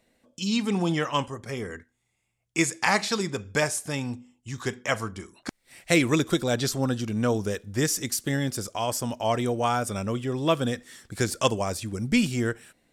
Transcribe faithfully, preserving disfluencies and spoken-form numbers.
even when you're unprepared, is actually the best thing you could ever do. Hey, really quickly, I just wanted you to know that this experience is awesome audio-wise, and I know you're loving it because otherwise you wouldn't be here.